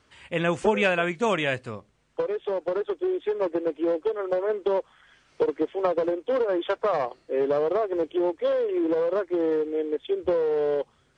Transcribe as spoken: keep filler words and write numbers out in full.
en la euforia de la victoria esto. Por eso, por eso estoy diciendo que me equivoqué en el momento, porque fue una calentura y ya está. Eh, la verdad que me equivoqué y la verdad que me, me siento